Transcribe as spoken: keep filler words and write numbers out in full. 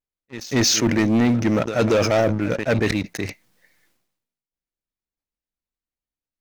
et sous l'énigme adorable abritée.